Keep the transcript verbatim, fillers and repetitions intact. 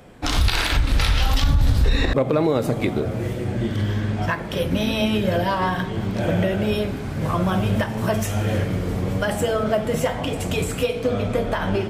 Berapa lama sakit tu? Sakit ni ialah benda ni Mama ni tak kuasa. Pasal orang kata sakit sikit-sikit tu kita tak ambil